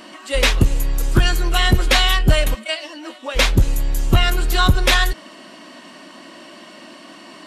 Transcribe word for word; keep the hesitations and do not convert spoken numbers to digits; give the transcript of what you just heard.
jail. The prison band was bad, they began to wait. Band was jumping down the